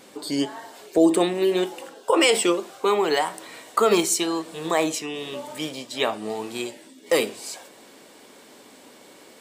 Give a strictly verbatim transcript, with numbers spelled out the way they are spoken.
Que faltou um minuto. Começou, vamos lá. Começou mais um vídeo de Among Us.